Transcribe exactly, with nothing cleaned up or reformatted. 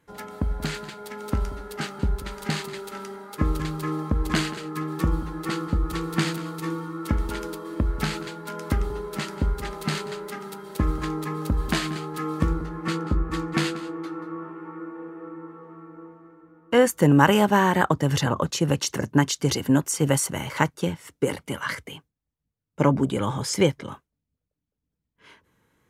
Östen Marjavára otevřel oči ve čtvrt na čtyři v noci ve své chatě v Pirttilahti. Probudilo ho světlo.